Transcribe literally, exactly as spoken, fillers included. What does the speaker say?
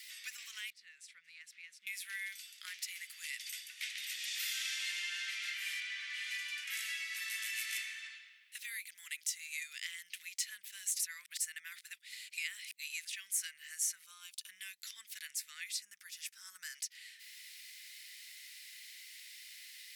With all the latest from the S B S Newsroom, I'm Tina Quinn. A very good morning to you, and we turn first to in America. Yeah, Boris Johnson has survived a no-confidence vote in the British Parliament.